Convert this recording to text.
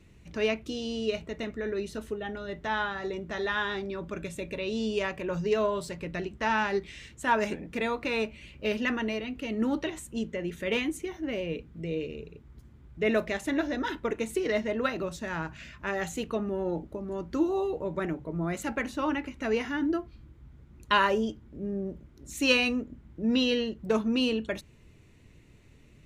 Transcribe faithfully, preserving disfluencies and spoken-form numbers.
estoy aquí, este templo lo hizo fulano de tal, en tal año, porque se creía que los dioses, que tal y tal, ¿sabes? Sí. Creo que es la manera en que nutres y te diferencias de, de, de lo que hacen los demás, porque sí, desde luego, o sea, así como, como tú, o bueno, como esa persona que está viajando, hay cien, mil, dos mil personas